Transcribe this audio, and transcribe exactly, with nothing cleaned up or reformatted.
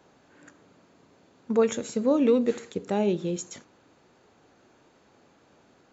больше всего любит в китае есть